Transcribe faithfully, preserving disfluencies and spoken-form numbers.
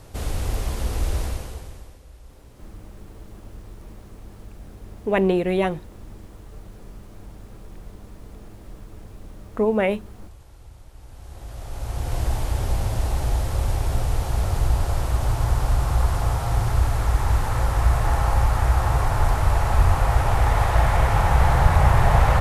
วันนี้หรือยังรู้ไหม